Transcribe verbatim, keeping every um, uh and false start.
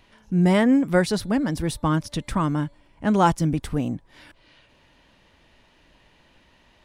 men versus women's response to trauma, and lots in between.